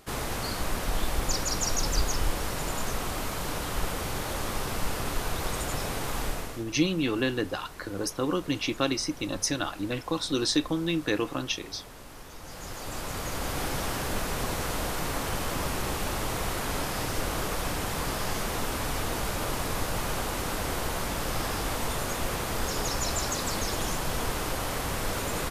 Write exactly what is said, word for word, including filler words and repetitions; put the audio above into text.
Eugène Viollet-le-Duc restaurò i principali siti nazionali nel corso del Secondo Impero francese.